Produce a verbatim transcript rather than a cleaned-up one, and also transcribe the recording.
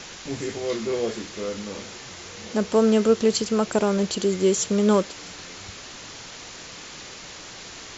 напомни выключить макароны через десять минут